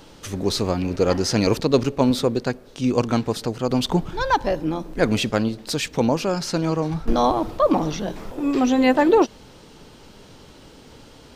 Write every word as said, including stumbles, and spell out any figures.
w głosowaniu do Rady Seniorów. To dobry pomysł, aby taki organ powstał w Radomsku? No na pewno. Jak myśli pani, coś pomoże seniorom? No pomoże. Może nie tak dużo.